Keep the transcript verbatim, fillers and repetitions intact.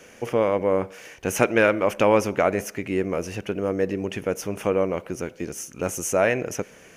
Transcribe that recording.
aber das hat mir auf Dauer so gar nichts gegeben. Also ich habe dann immer mehr die Motivation verloren und auch gesagt, nee, das lass es sein. Es hat